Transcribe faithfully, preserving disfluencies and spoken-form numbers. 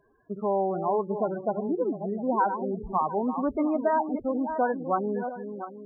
control and all of this other stuff, and he didn't really have any problems with any of that until he started running